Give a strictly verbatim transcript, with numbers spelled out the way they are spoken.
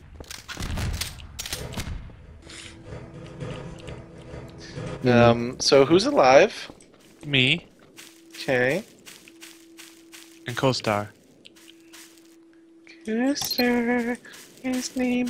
Um, so who's alive? Me. Okay. And Co-Star. Co-Star. His name